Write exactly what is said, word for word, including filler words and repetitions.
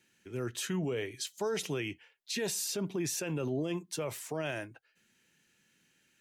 There are two ways. Firstly, just simply send a link to a friend.